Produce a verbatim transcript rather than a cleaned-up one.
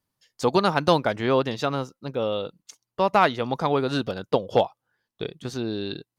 走过那涵洞，感觉有点像那那个，不知道大家以前有没有看过一个日本的动画，对，就是